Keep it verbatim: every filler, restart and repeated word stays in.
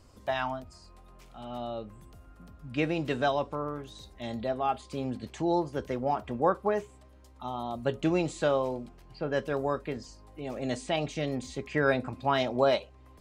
balance of giving developers and DevOps teams the tools that they want to work with, uh, but doing so so that their work is, you know, in a sanctioned, secure, and compliant way.